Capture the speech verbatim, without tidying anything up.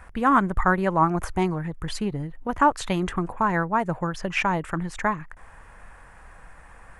Beyond, the party along with Spangler had proceeded, without staying to inquire why the horse had shied from his track.